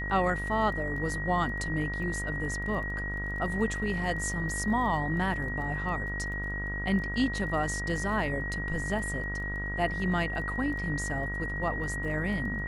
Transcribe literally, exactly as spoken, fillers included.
Our father was wont to make use of this book, of which we had some small matter by heart, and each of us desired to possess it, that he might acquaint himself with what was therein.